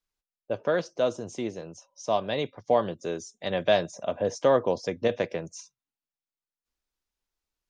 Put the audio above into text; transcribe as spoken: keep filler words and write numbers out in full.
The first dozen seasons saw many performances and events of historical significance.